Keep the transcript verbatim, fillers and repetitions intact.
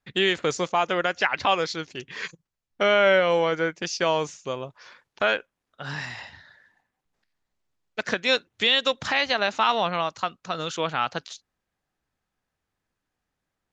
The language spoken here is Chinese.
因为粉丝发都是他假唱的视频。哎呦，我这这笑死了。他，哎，那肯定别人都拍下来发网上了，他他能说啥？他